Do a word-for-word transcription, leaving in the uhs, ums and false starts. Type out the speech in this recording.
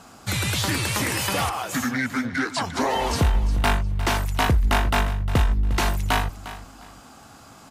Didn't even get to bronze.